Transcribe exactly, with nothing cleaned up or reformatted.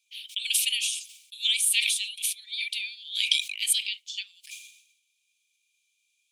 I'm gonna finish my section before you do, like, as like a joke.